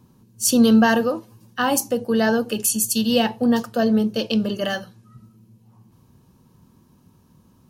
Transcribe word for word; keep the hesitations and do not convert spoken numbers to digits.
Sin embargo, ha especulado que existiría una actualmente en Belgrado.